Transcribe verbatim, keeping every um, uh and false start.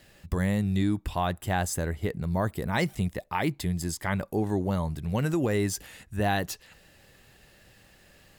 brand new podcasts that are hitting the market. And I think that iTunes is kind of overwhelmed. And one of the ways that